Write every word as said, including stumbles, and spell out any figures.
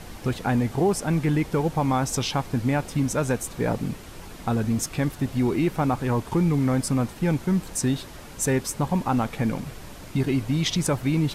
durch eine groß angelegte Europameisterschaft mit mehr Teams ersetzt werden. Allerdings kämpfte die UEFA nach ihrer Gründung neunzehnhundertvierundfünfzig selbst noch um Anerkennung. Ihre Idee stieß auf wenig